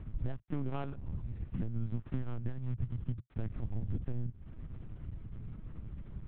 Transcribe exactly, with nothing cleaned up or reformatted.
Merci au Graal qui va nous offrir un dernier petit clip avec son son de scène.